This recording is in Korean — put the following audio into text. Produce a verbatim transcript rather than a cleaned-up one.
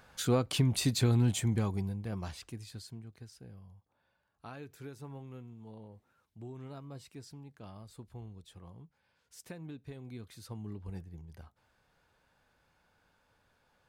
수와 김치전을 준비하고 있는데 맛있게 드셨으면 좋겠어요. 아유, 들에서 먹는 뭐 뭐는 안 맛있겠습니까? 소풍한 것처럼. 스탠 밀폐용기 역시 선물로 보내드립니다.